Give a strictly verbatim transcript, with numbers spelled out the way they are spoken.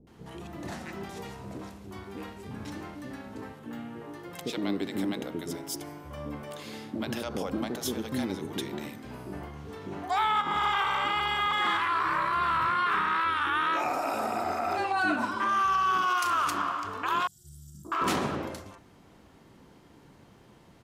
Ich habe mein Medikament abgesetzt. Mein Therapeut meint, das wäre keine so gute Idee.